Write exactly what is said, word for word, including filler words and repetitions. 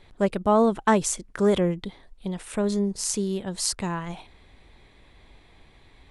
Like a ball of ice it glittered in a frozen sea of sky.